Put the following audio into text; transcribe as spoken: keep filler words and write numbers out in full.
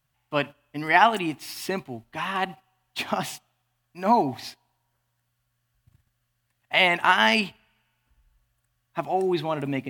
But in reality, it's simple. God just knows. And I have always wanted to make